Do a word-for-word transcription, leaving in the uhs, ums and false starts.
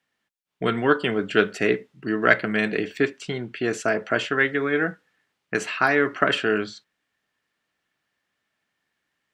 When working with drip tape, we recommend a fifteen P S I pressure regulator, as higher pressures